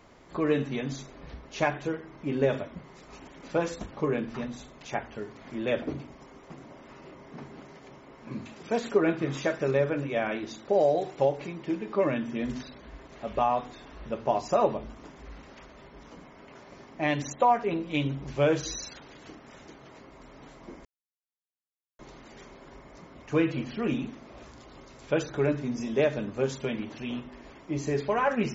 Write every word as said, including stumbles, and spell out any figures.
Corinthians chapter eleven. First Corinthians chapter eleven. First Corinthians chapter eleven, yeah, is Paul talking to the Corinthians about the Passover. And starting in verse twenty-three, First Corinthians eleven, verse twenty-three, he says, "For I received